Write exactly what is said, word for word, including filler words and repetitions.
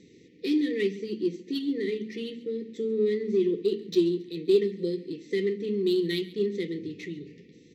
N R I C is T nine three four two one zero eight J and date of birth is seventeenth May nineteen seventy-three.